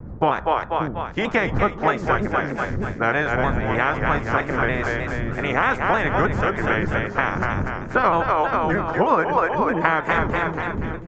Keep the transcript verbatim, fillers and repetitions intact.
But K K could play second base. That is one thing. He has played second base, and he has played a good second base in the past. So you could have him